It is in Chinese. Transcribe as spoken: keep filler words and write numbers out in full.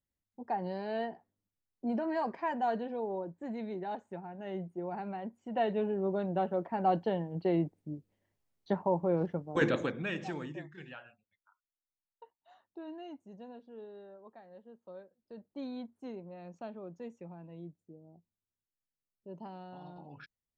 我感觉你都没有看到，就是我自己比较喜欢那一集，我还蛮期待，就是如果你到时候看到证人这一集之后会有什么会的会的，那一季我一定感受。更加认真。对，那一集真的是我感觉是所有就第一季里面算是我最喜欢的一集了，就他哦，